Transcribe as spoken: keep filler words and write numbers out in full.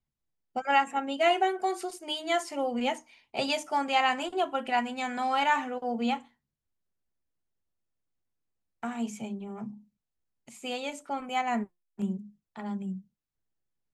Cuando las amigas iban con sus niñas rubias, ella escondía a la niña porque la niña no era rubia. Ay, señor. Sí, ella escondía a la niña, a la niña.